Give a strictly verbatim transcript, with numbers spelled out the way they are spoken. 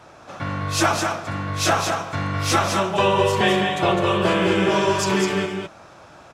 Shout, shout, shout, shout, shout, shout, balls came tumbling.